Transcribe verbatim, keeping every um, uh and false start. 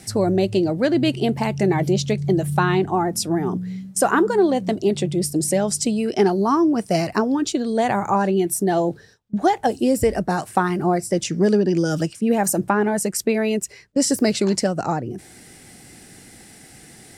who are making a really big impact in our district in the fine arts realm. So I'm going to let them introduce themselves to you. And along with that, I want you to let our audience know what is it about fine arts that you really, really love? Like if you have some fine arts experience, let's just make sure we tell the audience.